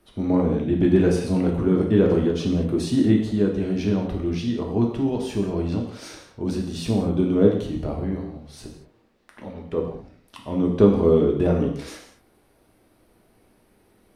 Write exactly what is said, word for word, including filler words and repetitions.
en ce moment les B D La Saison de la Couleuvre et La Brigade Chimérique aussi, et qui a dirigé l'anthologie Retour sur l'horizon aux éditions de Noël, qui est parue en, en octobre, en octobre dernier.